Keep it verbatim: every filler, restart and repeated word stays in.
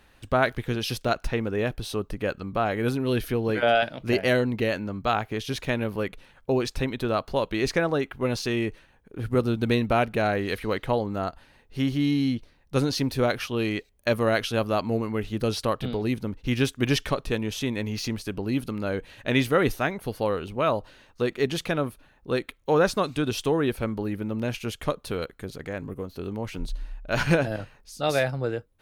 back because it's just that time of the episode to get them back. It doesn't really feel like right, okay. they earn getting them back. It's just kind of like, oh, it's time to do that plot beat. It's kind of like when I say where the, the main bad guy, if you want to call him that, he he doesn't seem to actually ever actually have that moment where he does start to mm. believe them. He just we just cut to a new scene and he seems to believe them now, and he's very thankful for it as well. Like it just kind of like, oh, let's not do the story of him believing them. Let's just cut to it because again we're going through the motions. yeah. Okay, I'm with you.